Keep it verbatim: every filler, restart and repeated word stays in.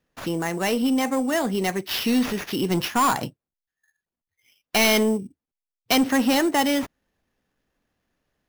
my way, he never will. He never chooses to even try. And and for him, that is